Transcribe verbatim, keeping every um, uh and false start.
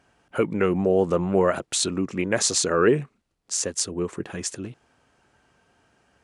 "Hope no more than more absolutely necessary," said Sir Wilfrid hastily.